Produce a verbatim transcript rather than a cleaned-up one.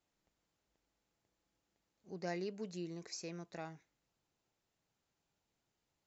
удали будильник в семь утра